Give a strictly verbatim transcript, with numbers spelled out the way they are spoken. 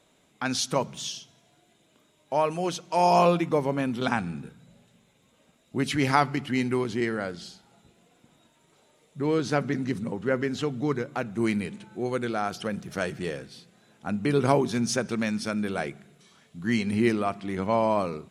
and stubs. Almost all the government land which we have between those areas, those have been given out. We have been so good at doing it over the last twenty-five years and build housing settlements and the like. Green Hill, Otley Hall,